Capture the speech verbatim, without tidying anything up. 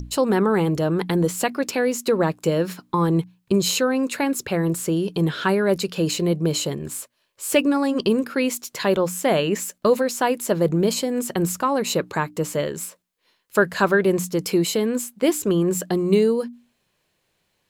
Memorandum and the Secretary's Directive on Ensuring Transparency in Higher Education Admissions, signaling increased Title six oversights of admissions and scholarship practices. For covered institutions, this means a new